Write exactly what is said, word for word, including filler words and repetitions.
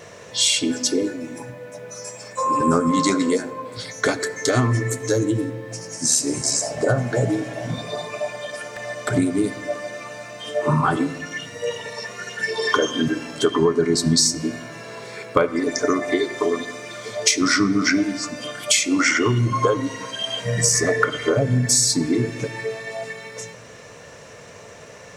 щетинь. Но видел я, как там вдали звезда горит. Привет, Мари, как будто годы разнесли по ветру пеплом чужую жизнь в чужой дали за краем света.